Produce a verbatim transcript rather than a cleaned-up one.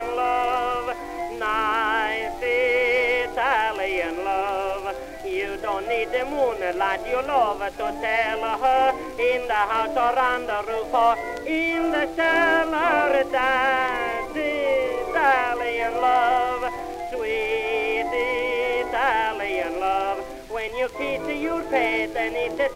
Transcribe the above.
Love, nice Italian love. You don't need the moonlight, you love to tell her in the house or on the roof or in the cellar. That's Italian love, sweet Italian love. When you kiss your pet and it's a